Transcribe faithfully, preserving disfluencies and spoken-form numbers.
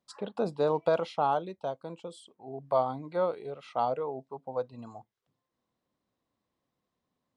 Skirtas dėl per šalį tekančios Ubangio ir Šario upių pavadinimų.